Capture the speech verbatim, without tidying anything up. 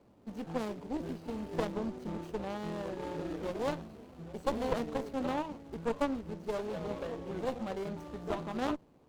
Il dit pour un groupe, il fait, il fait un bon petit bout de chemin euh, derrière. Et c'est impressionnant, et pourtant il veut dire, oui, bon, ben, les autres m'allaient un petit peu dedans quand même.